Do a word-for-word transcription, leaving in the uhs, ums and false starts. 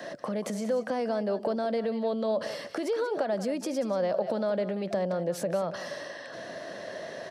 これ辻堂海岸で行われるもの、くじはんからじゅういちじまで行われるみたいなんですが、